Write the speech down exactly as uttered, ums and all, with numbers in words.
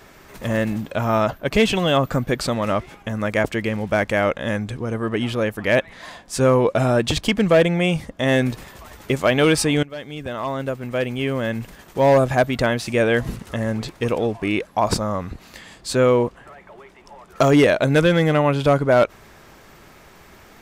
And uh, occasionally I'll come pick someone up, and like after a game we'll back out and whatever, but usually I forget. So uh, just keep inviting me, and if I notice that you invite me, then I'll end up inviting you, and we'll all have happy times together, and it'll be awesome. So, oh yeah, another thing that I wanted to talk about